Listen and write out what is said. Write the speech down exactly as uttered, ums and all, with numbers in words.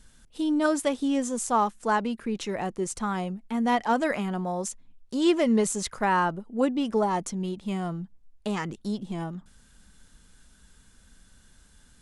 He knows that he is a soft, flabby creature at this time, and that other animals, even Missus Crab, would be glad to meet him and eat him.